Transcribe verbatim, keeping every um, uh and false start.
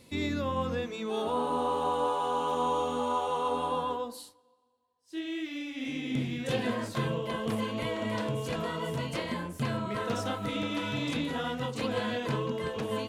De mi voz. Silencio, silencio, silencio. Mientras afina no puedo.